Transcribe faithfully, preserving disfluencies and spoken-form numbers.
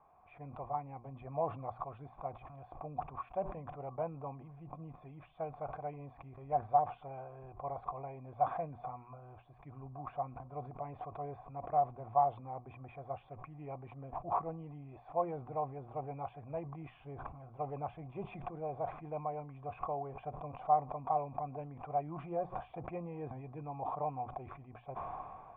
świętowania będzie można skorzystać z punktów szczepień, które będą i w Witnicy, i w Strzelcach Krajeńskich. Jak zawsze po raz kolejny zachęcam wszystkich Lubuszan. Drodzy Państwo, to jest naprawdę ważne, abyśmy się zaszczepili, abyśmy uchronili swoje zdrowie, zdrowie naszych najbliższych, zdrowie naszych dzieci, które za chwilę mają iść do szkoły przed tą czwartą falą pandemii, która już jest. Szczepienie jest jedyną ochroną w tej chwili przed